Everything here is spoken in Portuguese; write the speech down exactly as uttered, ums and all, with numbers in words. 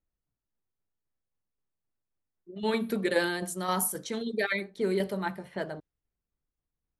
Muito grandes. Nossa, tinha um lugar que eu ia tomar café da manhã.